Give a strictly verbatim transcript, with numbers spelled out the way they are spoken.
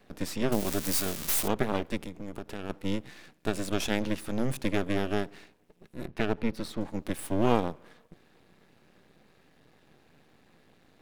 oder diese Vorbehalte gegenüber Therapie, dass es wahrscheinlich vernünftiger wäre, Therapie zu suchen, bevor